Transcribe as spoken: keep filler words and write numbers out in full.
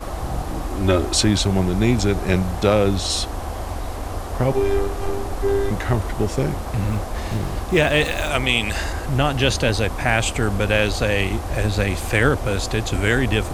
sees someone that needs it and does probably an uncomfortable thing. Mm-hmm. Yeah, I mean, not just as a pastor, but as a as a therapist, it's very difficult